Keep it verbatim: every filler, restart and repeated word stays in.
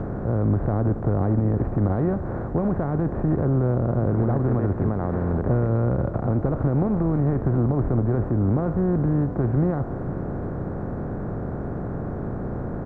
مساعدة عينية اجتماعية ومساعدات في العودة المدرسية. انطلقنا منذ نهاية الموسم الدراسي الماضي بتجميع